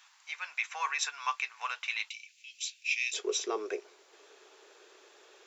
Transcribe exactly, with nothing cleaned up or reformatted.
Even before recent market volatility, Forbes shares were slumping.